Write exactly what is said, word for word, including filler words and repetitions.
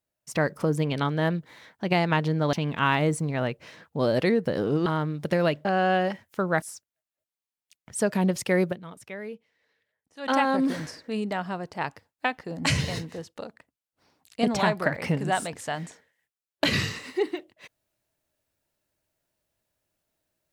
start closing in on them. Like I imagine the lashing eyes and you're like, what are those? Um, but they're like, uh, for reference. So kind of scary, but not scary. So attack um, raccoons. We now have attack raccoons in this book. In the library, because that makes sense.